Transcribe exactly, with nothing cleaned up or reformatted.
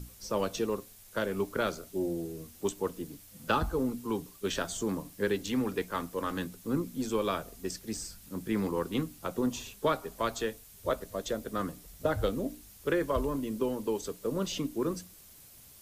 sau a celor care lucrează cu, cu sportivii. Dacă un club își asumă regimul de cantonament în izolare, descris în primul ordin, atunci poate face, poate face antrenament. Dacă nu, reevaluăm din două în două săptămâni și în curând